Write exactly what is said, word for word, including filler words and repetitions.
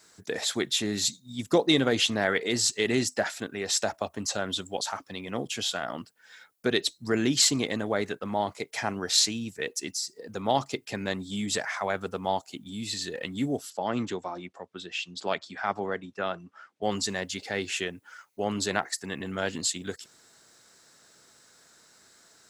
this, which is you've got the innovation there. It is, it is definitely a step up in terms of what's happening in ultrasound, but it's releasing it in a way that the market can receive it. It's the market can then use it however the market uses it. And you will find your value propositions like you have already done. One's in education, one's in accident and emergency, looking